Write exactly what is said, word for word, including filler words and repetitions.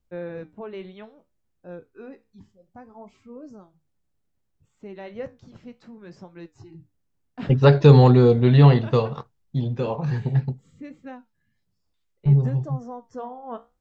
Euh, pour les lions, euh, eux, ils font pas grand-chose. C'est la lionne qui fait tout, me semble-t-il. Exactement, le, le lion, il dort. Il dort. C'est ça. Et de temps en temps,